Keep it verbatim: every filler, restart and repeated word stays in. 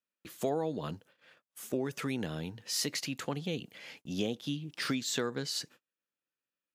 four oh one, four three nine, six oh two eight. Yankee Tree Service